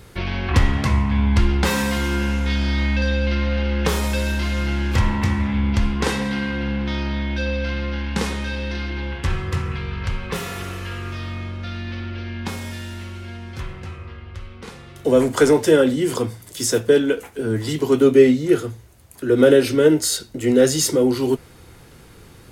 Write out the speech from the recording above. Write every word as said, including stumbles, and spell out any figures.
On va vous présenter un livre qui s'appelle euh, « Libre d'obéir, le management du nazisme à aujourd'hui ».